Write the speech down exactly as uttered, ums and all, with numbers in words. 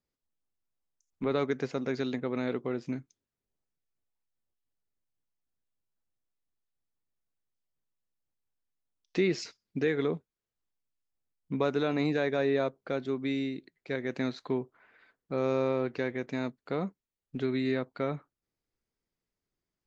बताओ कितने साल तक चलने का बनाया रिकॉर्ड इसने। तीस। देख लो। बदला नहीं जाएगा ये आपका जो भी, क्या कहते हैं उसको, आ, क्या कहते हैं आपका, जो भी ये आपका